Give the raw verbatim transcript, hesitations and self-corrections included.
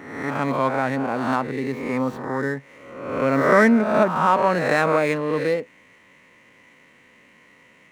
I'm all about him. I'm not the biggest Amo supporter, but I'm starting to hop on his bandwagon a little bit.